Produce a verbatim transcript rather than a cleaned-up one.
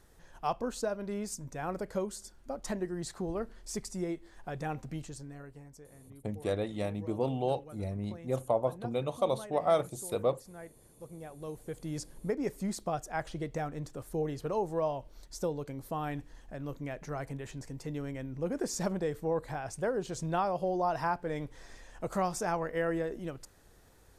Upper seventies down at the coast, about ten degrees cooler, sixty-eight uh, down at the beaches in Narragansett and Newport. فهمت علي؟ يعني بيظلوا يعني يرفع ضغطهم لأنه خلص هو عارف السبب. Looking at low fifties, maybe a few spots actually get down into the forties, but overall still looking fine and looking at dry conditions continuing. And look at the seven-day forecast. There is just not a whole lot happening across our area. You know.